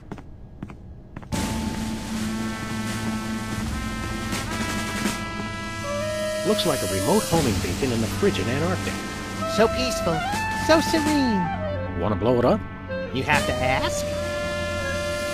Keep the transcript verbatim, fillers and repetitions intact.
Looks like a remote homing beacon in the frigid Antarctic. So peaceful, so serene. Want to blow it up? You have to ask?